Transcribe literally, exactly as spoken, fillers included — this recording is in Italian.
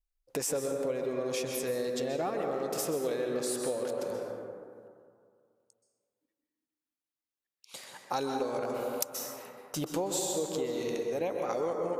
Ho testato un po' le tue conoscenze generali, ma non ho testato quelle dello sport. Allora, ti posso chiedere, ma